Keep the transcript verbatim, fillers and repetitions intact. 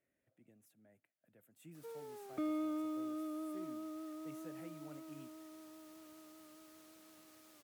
it begins to make a difference. Jesus told his disciples once that there was food. They said, hey, you want to eat?